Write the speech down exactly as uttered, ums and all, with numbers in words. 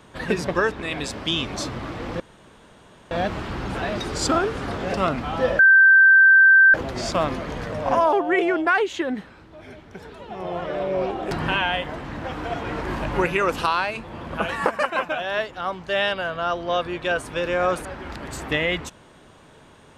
His birth name is Beans. Dad? Son? Son. Dad. Son. Oh, reunition! Hi. We're here with Hi. Hi. Hey, I'm Dan and I love you guys' videos. Stage.